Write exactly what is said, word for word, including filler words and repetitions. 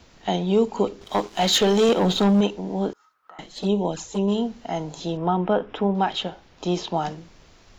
And you could actually also make words that he was singing and he mumbled too much, this one.